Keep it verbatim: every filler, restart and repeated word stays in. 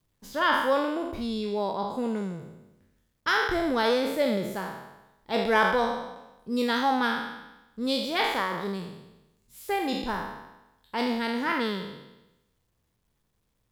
Asraafoɔ no mu pii wɔ ɔko no mu. Ampɛ mmuaeɛ nsɛmmisa, abrabɔ, nyinahɔma, nnyegyeeɛ saadwene, sɛ nnipa, anihanehane.